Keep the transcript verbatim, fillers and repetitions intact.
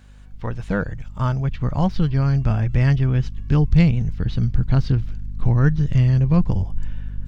for the third, on which we're also joined by banjoist Bill Payne for some percussive chords and a vocal.